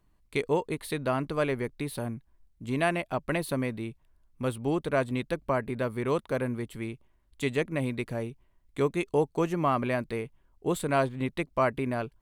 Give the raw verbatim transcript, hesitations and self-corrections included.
ਕਿ ਉਹ ਇੱਕ ਸਿਧਾਂਤ ਵਾਲੇ ਵਿਅਕਤੀ ਸਨ ਜਿਨ੍ਹਾਂ ਨੇ ਆਪਣੇ ਸਮੇਂ ਦੀ ਮਜ਼ਬੂਤ ਰਾਜਨੀਤਕ ਪਾਰਟੀ ਦਾ ਵਿਰੋਧ ਕਰਨ ਵਿੱਚ ਵੀ ਝਿਝਕ ਨਹੀਂ ਦਿਖਾਈ ਕਿਉਂਕਿ ਉਹ ਕੁਝ ਮਾਮਲਿਆਂ ਤੇ ਉਸ ਰਾਜਨੀਤਕ ਪਾਰਟੀ ਨਾਲ